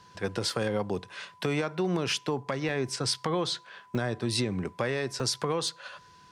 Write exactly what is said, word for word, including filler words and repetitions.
до своей работы, то я думаю, что появится спрос на эту землю, появится спрос